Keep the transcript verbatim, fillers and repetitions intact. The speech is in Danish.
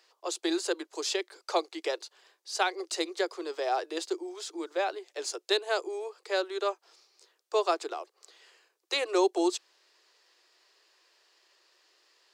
og spilles af mit projekt Kongigant. Sangen tænkte jeg kunne være næste uges Uundværlig, altså den her uge, kære lytter, på Radio Loud. Det er no bullshit.